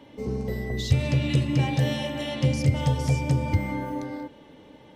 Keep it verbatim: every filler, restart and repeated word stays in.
Sur le palais de l'espace.